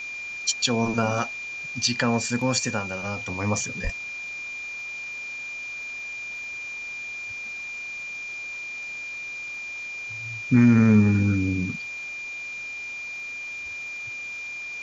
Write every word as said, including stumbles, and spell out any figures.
貴重な時間を過ごしてたんだなと思いますよね。うーん。